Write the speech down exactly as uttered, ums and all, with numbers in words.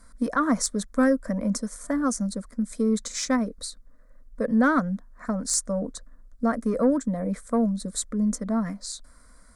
The ice was broken into thousands of confused shapes, but none, Hans thought, like the ordinary forms of splintered ice.